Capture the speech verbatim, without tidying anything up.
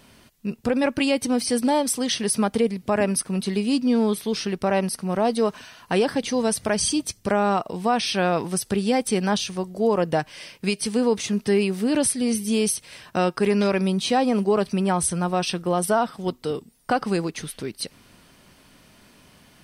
Про мероприятие мы все знаем, слышали, смотрели по раменскому телевидению, слушали по раменскому радио. А я хочу у вас спросить про ваше восприятие нашего города. Ведь вы, в общем-то, и выросли здесь, коренной раменчанин, город менялся на ваших глазах. Вот как вы его чувствуете?